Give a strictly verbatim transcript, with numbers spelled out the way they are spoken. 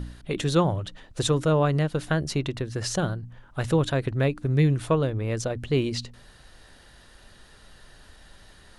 It was odd that although I never fancied it of the sun, I thought I could make the moon follow me as I pleased.